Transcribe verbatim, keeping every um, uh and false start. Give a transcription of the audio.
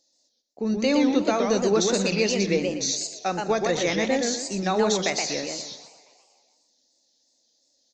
Conté un total de dues famílies vivents, amb quatre gèneres i nou espècies.